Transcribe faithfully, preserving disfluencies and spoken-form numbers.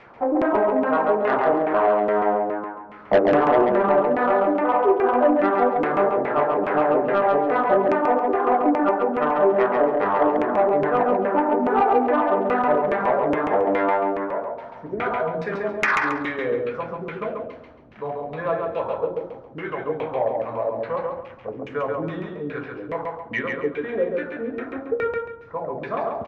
Donc on est à la porte, mais donc on va faire un bruit, on va faire un bruit, on va faire un bruit, on va faire un bruit, on va faire un bruit,